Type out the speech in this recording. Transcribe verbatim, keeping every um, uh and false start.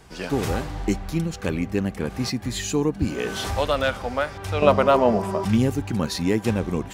Yeah. Τώρα, εκείνος καλείται να κρατήσει τις ισορροπίες. Όταν έρχομαι, θέλω να περνάμε όμορφα. Μια δοκιμασία για να γνωριστούμε.